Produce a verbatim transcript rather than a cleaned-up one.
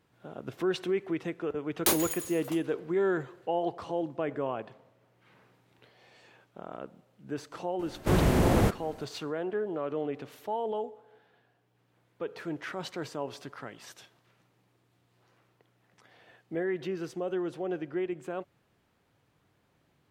Uh, the first week we, take a, we took a look at the idea that we're all called by God. Uh, this call is first of all a call to surrender, not only to follow, but to entrust ourselves to Christ. Mary, Jesus' mother, was one of the great examples